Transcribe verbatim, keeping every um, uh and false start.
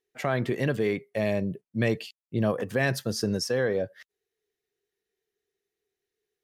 trying to innovate and make, you know, advancements in this area.